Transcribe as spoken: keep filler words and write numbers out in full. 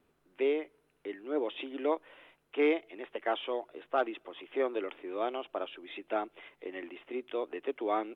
del nuevo siglo, que en este caso está a disposición de los ciudadanos para su visita en el distrito de Tetuán